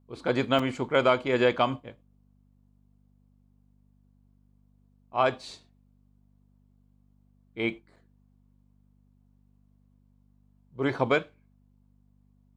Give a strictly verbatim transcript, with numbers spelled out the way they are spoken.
उसका जितना भी शुक्र अदा किया जाए कम है। आज एक बुरी खबर